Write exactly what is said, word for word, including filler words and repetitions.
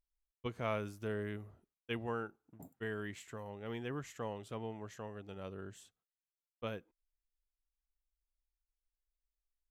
because they they weren't very strong. I mean, they were strong. Some of them were stronger than others, but